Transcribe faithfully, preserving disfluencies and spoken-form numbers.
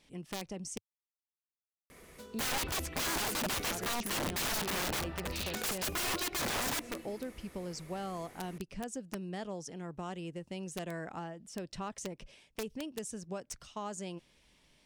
In fact, I'm seeing for older people as well, um, because of the metals in our body, the things that are uh, so toxic, they think this is what's causing